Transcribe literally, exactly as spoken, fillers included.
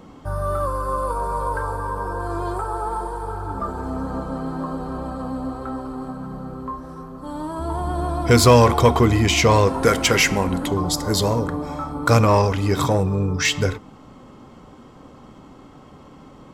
هزار کاکلی شاد در چشمان توست، هزار قناری خاموش در